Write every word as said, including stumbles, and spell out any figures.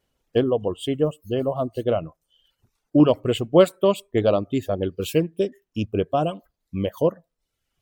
en los bolsillos de los antequeranos. Unos presupuestos que garantizan el presente y preparan mejor